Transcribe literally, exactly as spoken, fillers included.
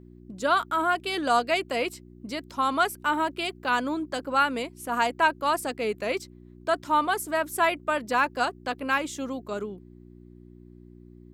जँ अहाँकेँ लगैत अछि जे थॉमस अहाँकेँ कानून तकबामे सहायता कऽ सकैत अछि तँ थॉमस वेबसाइट पर जा कऽ तकनाइ शुरू करू।